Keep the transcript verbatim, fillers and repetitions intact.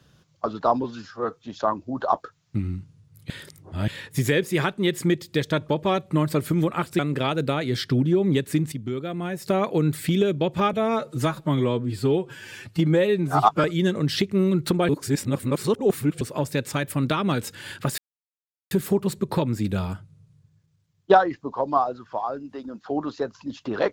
Also da muss ich wirklich sagen, Hut ab. Mhm. Sie selbst, Sie hatten jetzt mit der Stadt Boppard neunzehnhundertfünfundachtzig dann gerade da Ihr Studium, jetzt sind Sie Bürgermeister und viele Bopparder, sagt man glaube ich so, die melden sich ja. bei Ihnen und schicken zum Beispiel noch, noch so Fotos aus der Zeit von damals. Was für Fotos bekommen Sie da? Ja, ich bekomme also vor allen Dingen Fotos jetzt nicht direkt,